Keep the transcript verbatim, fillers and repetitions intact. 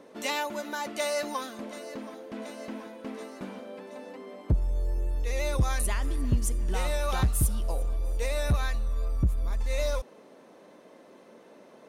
Down with my day one. Day one. Zambi Music Blog dot co. Day one. My day one.